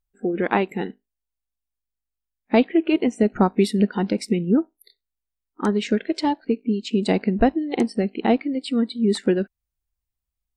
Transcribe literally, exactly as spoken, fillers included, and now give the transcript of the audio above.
folder icon. Right-click it and select Properties from the context menu. On the Shortcut tab, click the Change Icon button and select the icon that you want to use for the